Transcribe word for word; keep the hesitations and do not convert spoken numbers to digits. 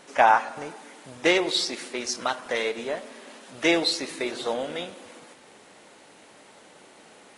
carne, Deus se fez matéria, Deus se fez homem,